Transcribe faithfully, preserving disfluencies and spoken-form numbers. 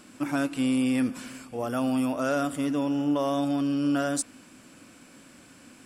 حكيم ولو يؤاخذ الله الناس